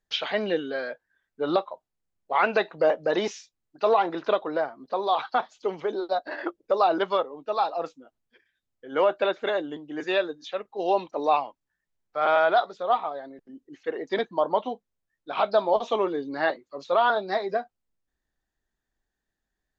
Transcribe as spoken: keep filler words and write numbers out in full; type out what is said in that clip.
مرشحين لل... للقب، وعندك ب... باريس مطلع انجلترا كلها، مطلع استون فيلا، مطلع الليفر، ومطلع الارسنال، اللي هو الثلاث فرق الانجليزيه اللي شاركوا هو مطلعهم. فلا بصراحه يعني الفرقتين اتمرمطوا لحد ما وصلوا للنهائي. فبصراحه النهائي ده